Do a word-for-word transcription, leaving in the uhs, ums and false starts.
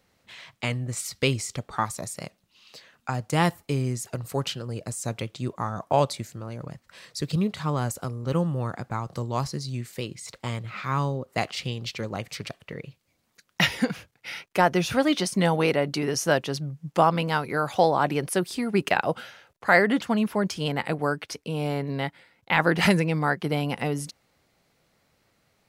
and the space to process it. Uh, death is unfortunately a subject you are all too familiar with. So can you tell us a little more about the losses you faced and how that changed your life trajectory? God, there's really just no way to do this without just bumming out your whole audience. So here we go. Prior to twenty fourteen, I worked in advertising and marketing. I was